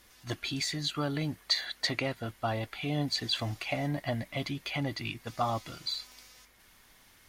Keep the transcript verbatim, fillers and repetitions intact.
The pieces were linked together by appearances from Ken and Eddie Kennedy the Barbers.